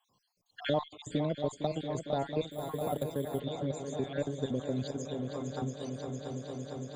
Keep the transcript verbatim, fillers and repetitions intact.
La oficina postal está abierta para servir las necesidades de los